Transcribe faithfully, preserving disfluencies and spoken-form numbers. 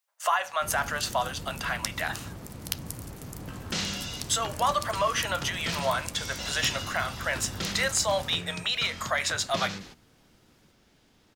five months after his father's untimely death. So while the promotion of Ju Yun-won to the position of Crown Prince did solve the immediate crisis of a